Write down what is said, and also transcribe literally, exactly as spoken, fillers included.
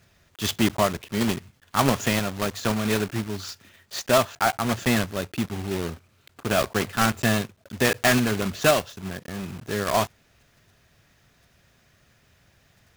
just be a part of the community. I'm a fan of like so many other people's stuff. I, I'm a fan of like people who are put out great content that and they're themselves and they're, and they're awesome.